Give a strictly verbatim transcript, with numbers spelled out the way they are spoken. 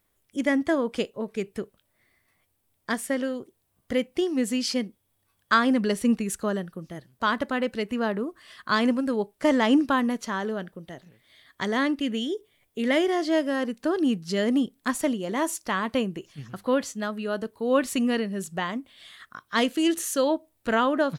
ఇదంతా ఓకే. ఒకెత్తు. అసలు ప్రతి మ్యూజిషియన్ ఆయన బ్లెస్సింగ్ తీసుకోవాలనుకుంటారు. పాట పాడే ప్రతివాడు ఆయన ముందు ఒక్క లైన్ పాడినా చాలు అనుకుంటారు. అలాంటిది ఇళయరాజా గారితో నీ జర్నీ అసలు ఎలా స్టార్ట్ అయింది? Of course now you are the core singer in his band. I feel so proud of